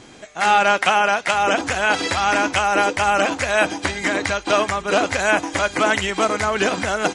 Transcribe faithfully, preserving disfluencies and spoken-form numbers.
Cara, cara, cara, cara, cara, cara, ninguém tá tão mabraca, vai banhar no olhar.